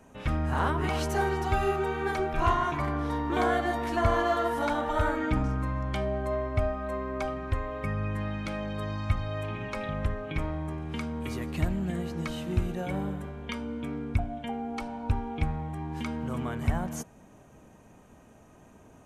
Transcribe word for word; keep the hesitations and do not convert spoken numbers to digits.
Hab ich dann drüben im Park meine Kleider verbrannt? Ich erkenne mich nicht wieder, nur mein Herz.